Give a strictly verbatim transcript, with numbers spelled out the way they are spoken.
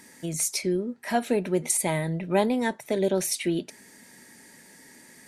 These two, covered with sand, running up the little street.